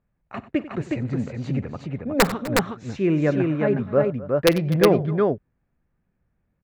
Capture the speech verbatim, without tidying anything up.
ꯑꯄꯤꯛꯄ ꯁꯦꯝꯖꯤꯟꯕ ꯑꯁꯤꯒꯤꯗꯃꯛ ꯅꯍꯥꯛꯅ ꯁꯦꯜ ꯌꯥꯝꯅ ꯍꯥꯏꯔꯤꯕ ꯀꯔꯤꯒꯤꯅꯣ?